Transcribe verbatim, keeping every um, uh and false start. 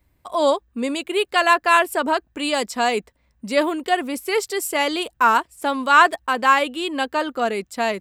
ओ mimicry कलाकारसभक प्रिय छथि जे हुनकर विशिष्ट शैली आ संवाद अदायगी नकल करैत छथि।